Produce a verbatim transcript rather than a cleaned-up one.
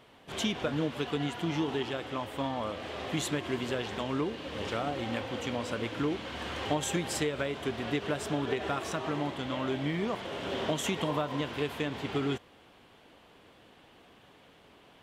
Type, nous on préconise toujours déjà que l'enfant euh, puisse mettre le visage dans l'eau, déjà, une accoutumance avec l'eau. Ensuite, ça va être des déplacements au départ simplement tenant le mur. Ensuite, on va venir greffer un petit peu le